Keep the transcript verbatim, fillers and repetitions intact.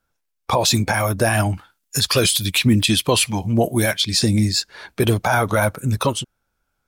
passing power down as close to the community as possible. And what we're actually seeing is a bit of a power grab and the constant